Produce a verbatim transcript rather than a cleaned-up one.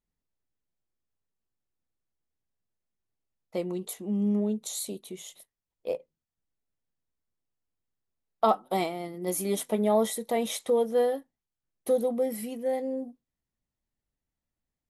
Tem muitos, muitos sítios. É, oh, é, nas Ilhas Espanholas tu tens toda, toda uma vida